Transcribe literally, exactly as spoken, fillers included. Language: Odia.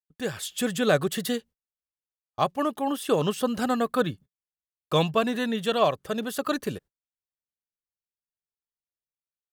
ମୋତେ ଆଶ୍ଚର୍ଯ୍ୟ ଲାଗୁଛି ଯେ ଆପଣ କୌଣସି ଅନୁସନ୍ଧାନ ନକରି କମ୍ପାନୀରେ ନିଜର ଅର୍ଥ ନିବେଶ କରିଥିଲେ।